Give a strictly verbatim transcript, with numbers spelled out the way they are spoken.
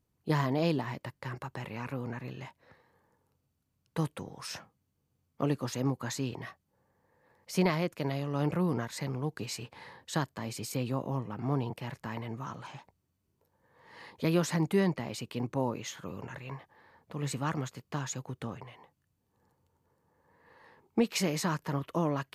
Ja hän ei lähetäkään paperia Runarille. Totuus. Oliko se muka siinä? Sinä hetkenä, jolloin Runar sen lukisi, saattaisi se jo olla moninkertainen valhe. Ja jos hän työntäisikin pois Runarin, tulisi varmasti taas joku toinen. Miksei saattanut olla